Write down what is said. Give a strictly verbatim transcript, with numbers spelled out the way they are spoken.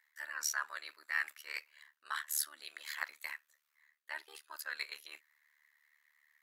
در از زمانی بودند که محصولی می خریدند. در یک مطالعه